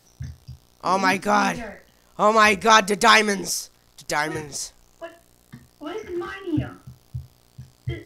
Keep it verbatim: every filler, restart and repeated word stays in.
Oh my god. Oh my god, the diamonds. The diamonds. What? What is mine here? This,